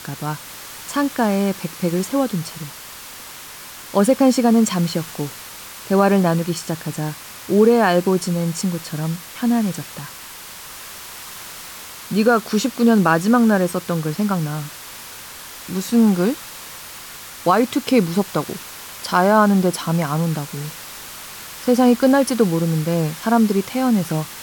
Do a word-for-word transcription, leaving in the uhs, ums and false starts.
봐 창가에 백팩을 세워둔 채로. 어색한 시간은 잠시였고 대화를 나누기 시작하자 오래 알고 지낸 친구처럼 편안해졌다. 네가 구십구 년 마지막 날에 썼던 글 생각나. 무슨 글? 와이 투 케이 무섭다고. 자야 하는데 잠이 안 온다고. 세상이 끝날지도 모르는데 사람들이 태어나서